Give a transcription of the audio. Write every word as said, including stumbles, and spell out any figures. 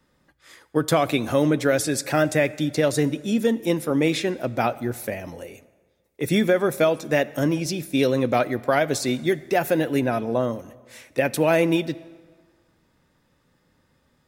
We're talking home addresses, contact details, and even information about your family. If you've ever felt that uneasy feeling about your privacy, you're definitely not alone. That's why I need to